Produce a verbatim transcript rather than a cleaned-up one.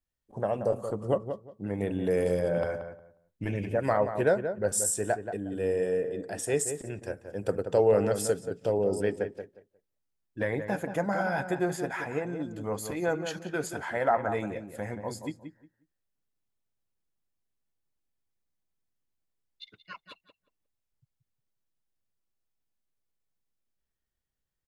يكون عندك خبرة من ال من الجامعة وكده، بس لا ال- الأساس أنت أنت بتطور نفسك، بتطور ذاتك. لأن أنت في الجامعة هتدرس الحياة الدراسية، مش هتدرس الحياة العملية. فاهم قصدي؟